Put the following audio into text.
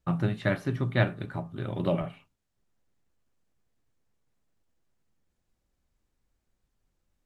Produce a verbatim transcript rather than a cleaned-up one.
Kanatların içerisinde çok yer kaplıyor. O da var.